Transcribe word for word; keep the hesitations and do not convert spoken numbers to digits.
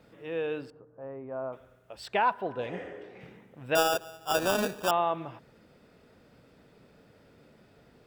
is a, uh, a scaffolding that I learned from